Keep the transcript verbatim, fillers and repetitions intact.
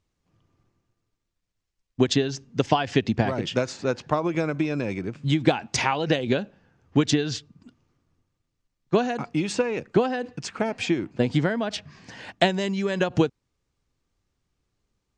which is the five fifty package. Right. That's that's probably going to be a negative. You've got Talladega, which is – go ahead. Uh, you say it. Go ahead. It's a crapshoot. Thank you very much. And then you end up with